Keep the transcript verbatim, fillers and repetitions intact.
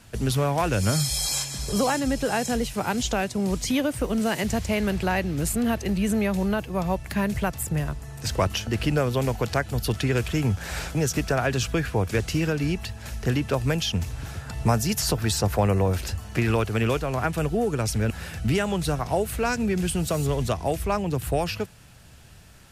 Das müssen wir auch alle, ne? So eine mittelalterliche Veranstaltung, wo Tiere für unser Entertainment leiden müssen, hat in diesem Jahrhundert überhaupt keinen Platz mehr. Das ist Quatsch. Die Kinder sollen noch Kontakt noch zu Tieren kriegen. Es gibt ja ein altes Sprichwort, wer Tiere liebt, der liebt auch Menschen. Man sieht es doch, wie es da vorne läuft. Wie die Leute, wenn die Leute auch noch einfach in Ruhe gelassen werden. Wir haben unsere Auflagen, wir müssen uns an unsere Auflagen, unsere Vorschriften